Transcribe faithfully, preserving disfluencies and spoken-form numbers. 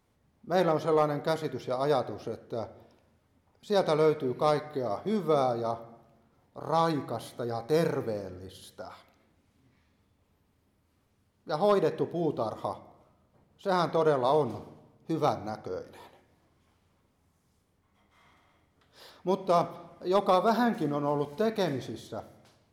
Meillä on sellainen käsitys ja ajatus, että sieltä löytyy kaikkea hyvää ja raikasta ja terveellistä. Ja hoidettu puutarha, sehän todella on hyvän näköinen. Mutta joka vähänkin on ollut tekemisissä